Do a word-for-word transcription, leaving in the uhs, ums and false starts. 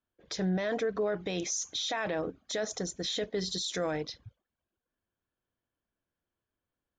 To Mandragore Base Shadow just as the ship is destroyed.